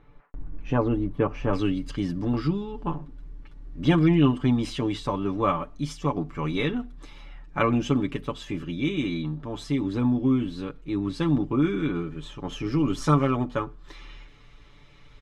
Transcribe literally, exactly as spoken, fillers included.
Chers auditeurs, chères auditrices, bonjour. Bienvenue dans notre émission Histoire de voir, Histoire au pluriel. Alors nous sommes le quatorze février et une pensée aux amoureuses et aux amoureux en ce jour de Saint-Valentin.